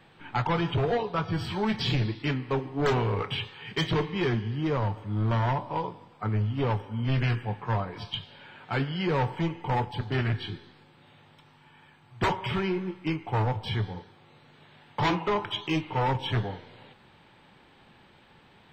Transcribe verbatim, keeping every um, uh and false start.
according to all that is written in the word. It will be a year of love and a year of living for Christ. A year of incorruptibility. Doctrine incorruptible. Conduct incorruptible.